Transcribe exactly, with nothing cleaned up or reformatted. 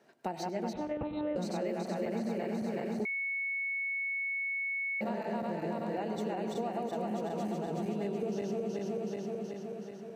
Para sellar los pedales, pedales,